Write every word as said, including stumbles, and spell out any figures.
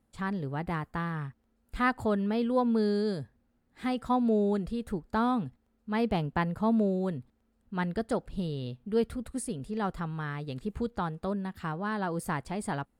ชันหรือว่า data ถ้าคนไม่ร่วมมือให้ข้อมูลที่ถูกต้องไม่แบ่งปันข้อมูลมันก็จบเหด้วยทุกๆสิ่งที่เราทำมาอย่างที่พูดตอนต้นนะคะว่าเราอุตส่าห์ใช้สาร